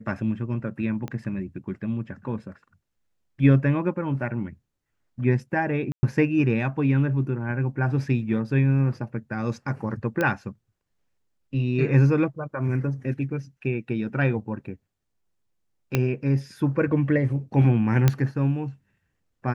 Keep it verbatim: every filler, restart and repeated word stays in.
pase mucho contratiempo, que se me dificulten muchas cosas. Yo tengo que preguntarme, yo estaré, yo seguiré apoyando el futuro a largo plazo si yo soy uno de los afectados a corto plazo. Y esos son los planteamientos éticos que, que yo traigo, porque eh, es súper complejo como humanos que somos